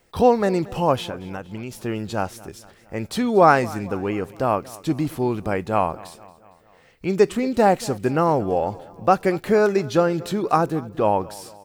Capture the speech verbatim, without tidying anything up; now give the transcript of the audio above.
Call men impartial in administering justice, and too wise in the way of dogs to be fooled by dogs. In the twin tax of the narwhal, Buck and Curly joined two other dogs.